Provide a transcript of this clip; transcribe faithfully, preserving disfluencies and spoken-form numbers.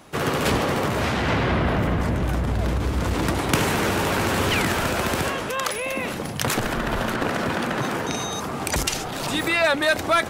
Тебе медпакет!